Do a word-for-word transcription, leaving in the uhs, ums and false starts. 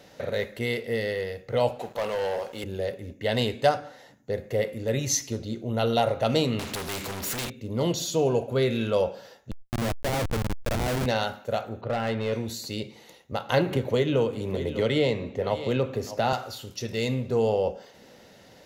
che eh, preoccupano il, il pianeta, perché il rischio di un allargamento dei conflitti, non solo quello di Ucraina, tra ucraini e russi, ma anche quello in Medio Oriente, no? Quello che sta succedendo